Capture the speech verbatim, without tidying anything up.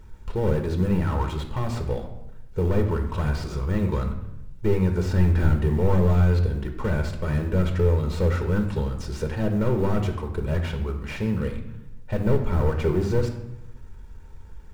employed as many hours as possible, the laboring classes of England being at the same time demoralized and depressed by industrial and social influences that had no logical connection with machinery, had no power to resist